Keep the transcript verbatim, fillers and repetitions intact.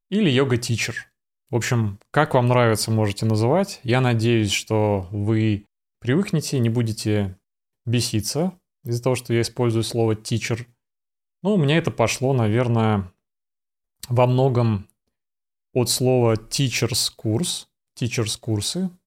или йога-тичер. В общем, как вам нравится, можете называть. Я надеюсь, что вы привыкнете, не будете беситься из-за того, что я использую слово teacher. Но у меня это пошло, наверное, во многом от слова teachers курс, teachers курсы,